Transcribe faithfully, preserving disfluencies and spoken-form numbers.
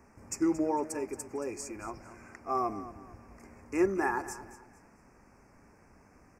two more will take its place, you know. Um, in that,